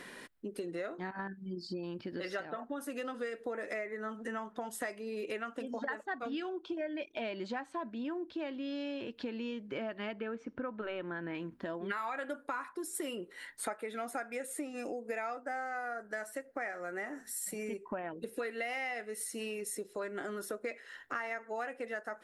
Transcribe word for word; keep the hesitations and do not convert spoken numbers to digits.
Entendeu? Ai, gente do Eles já céu. estão conseguindo ver, por, é, ele não, ele não consegue, ele não tem Eles já coordenação. sabiam que ele, é, eles já sabiam que ele, que ele é, né, deu esse problema, né? Então, Na hora do parto, sim. Só que eles não sabiam, assim, o grau da, da sequela, né? Se, sequela. se foi leve, se, se foi não não sei o quê. Aí agora que ele já tá